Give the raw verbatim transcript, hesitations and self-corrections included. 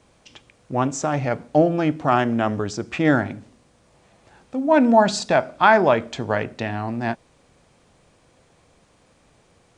once I have only prime numbers appearing. The one more step I like to write down that